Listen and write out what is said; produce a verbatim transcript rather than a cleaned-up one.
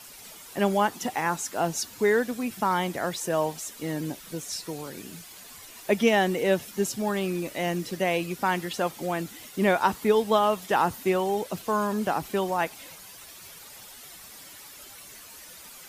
And I want to ask us, where do we find ourselves in the story? Again, if this morning and today you find yourself going, you know, I feel loved, I feel affirmed, I feel like